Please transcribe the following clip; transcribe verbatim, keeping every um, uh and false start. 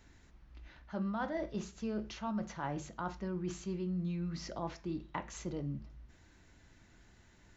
her mother is still traumatised after receiving news of the accident